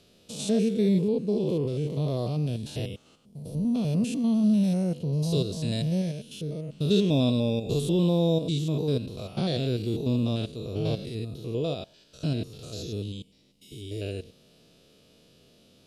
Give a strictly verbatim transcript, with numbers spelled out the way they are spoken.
そうですね。でもあのその飯島公園とか、はい、漁港の周りとかが、はい、ところはかなり多様にやられる。